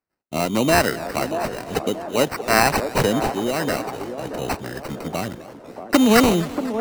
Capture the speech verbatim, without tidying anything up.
Uh, no matter, but let's ask since we are now, both Americans and Biden. Good morning.